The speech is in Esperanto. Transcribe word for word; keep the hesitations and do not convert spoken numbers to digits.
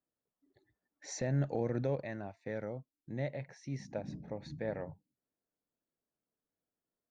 Sen ordo en afero ne ekzistas prospero.